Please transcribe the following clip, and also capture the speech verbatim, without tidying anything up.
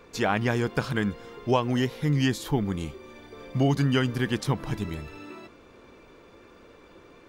지 아니하였다 하는 왕후의 행위의 소문이 모든 여인들에게 전파되면